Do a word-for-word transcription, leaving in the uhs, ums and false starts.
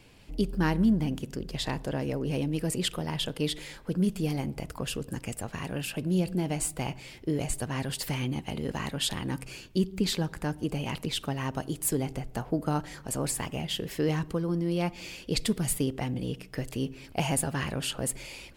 Itt már mindenki tudja Sátoraljaújhelyen, még az iskolások is, hogy mit jelentett Kossuthnak ez a város, hogy miért nevezte ő ezt a várost felnevelő városának. Itt is laktak, ide járt iskolába, itt született a húga, az ország első főápolónője, és csupa szép emlék köti ehhez a városhoz.